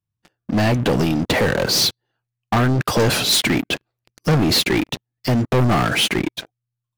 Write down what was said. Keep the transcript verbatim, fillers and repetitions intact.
Magdalene Terrace, Arncliffe Street, Levy Street, and Bonar Street.